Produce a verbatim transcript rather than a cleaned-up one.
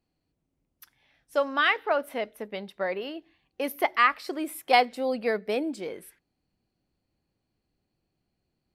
So my pro tip to Binge Birdie is to actually schedule your binges.